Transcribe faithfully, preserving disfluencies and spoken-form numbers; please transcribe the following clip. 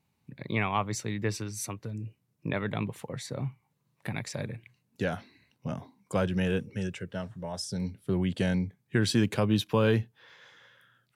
you know, obviously this is something never done before, so kind of excited. Yeah, well, glad you made it, made the trip down from Boston for the weekend. Here to see the Cubbies play.